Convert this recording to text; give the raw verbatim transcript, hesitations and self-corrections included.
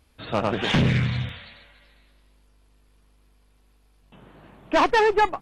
चाहते हैं जब